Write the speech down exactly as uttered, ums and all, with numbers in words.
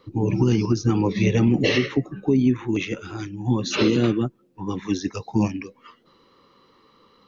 ubu burwayi buzamuviramo urupfu kuko yivuje ahantu hose yaba mu bavuzi gakondo